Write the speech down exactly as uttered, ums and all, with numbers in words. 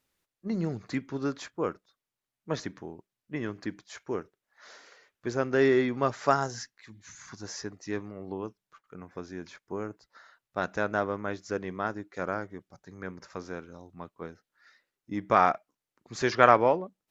Nenhum tipo de desporto. Mas tipo, nenhum tipo de desporto. Depois andei aí uma fase que foda, sentia-me um lodo, porque eu não fazia desporto. Pá, até andava mais desanimado e caralho, pá, tenho mesmo de fazer alguma coisa. E pá, comecei a jogar a bola.